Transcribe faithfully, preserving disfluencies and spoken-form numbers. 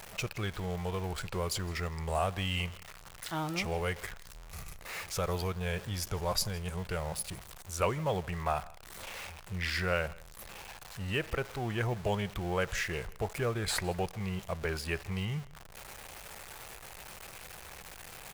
črtli tú modelovú situáciu, že mladý Áno. človek sa rozhodne ísť do vlastnej nehnuteľnosti. Zaujímalo by ma, že je pre tú jeho bonitu lepšie, pokiaľ je slobodný a bezdetný,